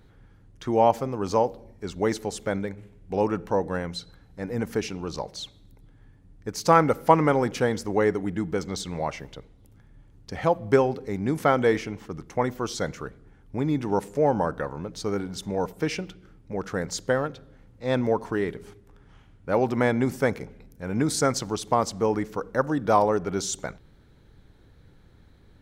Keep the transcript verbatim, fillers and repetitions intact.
Too often, the result is wasteful spending, bloated programs, and inefficient results. It's time to fundamentally change the way that we do business in Washington. To help build a new foundation for the twenty-first century, we need to reform our government so that it is more efficient, more transparent, and more creative. That will demand new thinking and a new sense of responsibility for every dollar that is spent.